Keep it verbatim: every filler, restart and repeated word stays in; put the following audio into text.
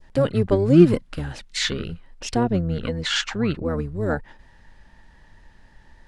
"Don't you believe it?" gasped she, stopping me in the street where we were.